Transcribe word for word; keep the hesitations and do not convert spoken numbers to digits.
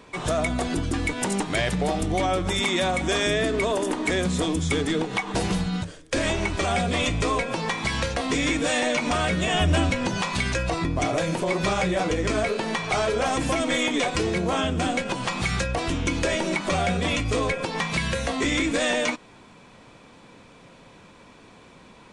Me pongo al día de lo que sucedió tempranito y de mañana para informar y alegrar a la familia cubana. Tempranito y de